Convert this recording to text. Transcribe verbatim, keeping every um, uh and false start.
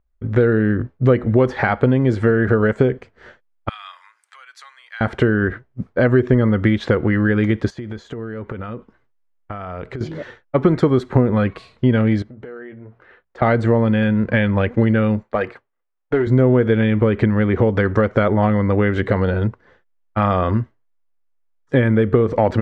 they're like what's happening is very horrific. Um, but it's only after everything on the beach that we really get to see the story open up. Because uh, yeah. up until this point, like, you know, he's buried, tide's rolling in, and like we know, like, there's no way that anybody can really hold their breath that long when the waves are coming in. Um, and they both ultimately